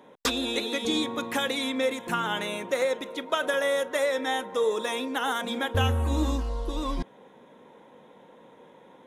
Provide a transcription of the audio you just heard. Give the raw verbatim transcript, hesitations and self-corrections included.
एक जीप खड़ी मेरी थाने दे बिच बदले दे मैं दो लेना नी मैं डाकू